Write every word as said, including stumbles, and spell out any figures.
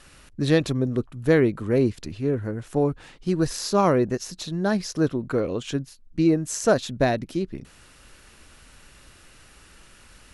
The gentleman looked very grave to hear her, for he was sorry that such a nice little girl should be in such bad keeping.